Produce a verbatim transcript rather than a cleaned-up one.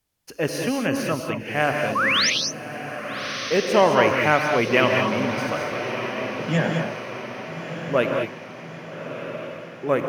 As soon as something happens, it's already halfway down the news cycle. Yeah. Like like like